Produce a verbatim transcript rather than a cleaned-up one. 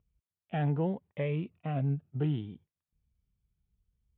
angle A and B.